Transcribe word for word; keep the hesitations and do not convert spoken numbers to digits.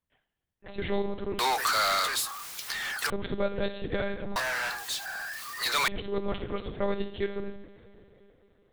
Чтобы чтобы отдать себя этому. Не думай. Чтобы можно просто проводить